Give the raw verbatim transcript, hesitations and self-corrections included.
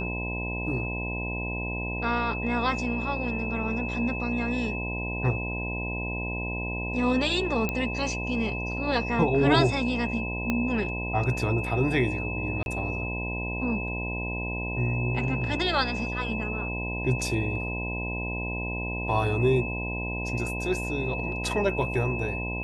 응. 나 내가 지금 하고 있는 거랑 완전 반대 방향이 어. 연예인도 어떨까 싶긴 해. 그거 약간 오. 그런 세계가 되게 궁금해. 아, 그치. 완전 다른 세계지, 거긴. 맞아, 맞아. 응. 음, 약간 그들만의 세상이잖아. 그치. 아, 연예인 진짜 스트레스가 엄청날 것 같긴 한데.